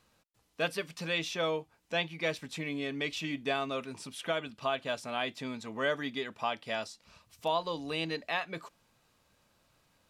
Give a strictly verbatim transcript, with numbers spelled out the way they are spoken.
That's it for today's show. Thank you guys for tuning in. Make sure you download and subscribe to the podcast on iTunes or wherever you get your podcasts. Follow Landon at Mc...